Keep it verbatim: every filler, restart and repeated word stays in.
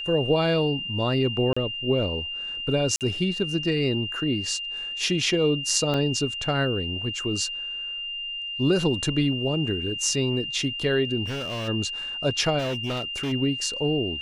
For a while Maya bore up well, but as the heat of the day increased, she showed signs of tiring, which was little to be wondered at, seeing that she carried in her arms a child not three weeks old.